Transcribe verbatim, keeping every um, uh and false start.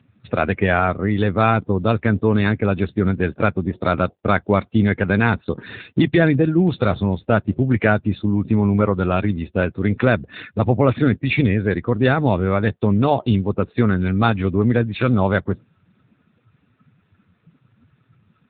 Strade che ha rilevato dal Cantone anche la gestione del tratto di strada tra Quartino e Cadenazzo. I piani dell'Ustra sono stati pubblicati sull'ultimo numero della rivista del Touring Club. La popolazione ticinese, ricordiamo, aveva detto no in votazione nel maggio duemiladiciannove a questo